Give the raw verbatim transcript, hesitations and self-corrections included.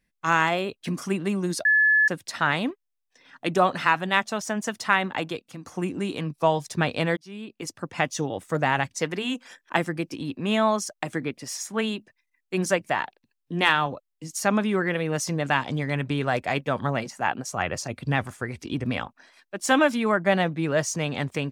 I completely lose of time. I don't have a natural sense of time. I get completely engulfed. My energy is perpetual for that activity. I forget to eat meals. I forget to sleep, things like that. Now, some of you are going to be listening to that and you're going to be like, I don't relate to that in the slightest. I could never forget to eat a meal. But some of you are going to be listening and think,